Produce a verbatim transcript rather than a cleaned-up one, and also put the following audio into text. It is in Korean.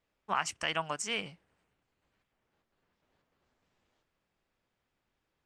좀 아쉽다 이런 거지?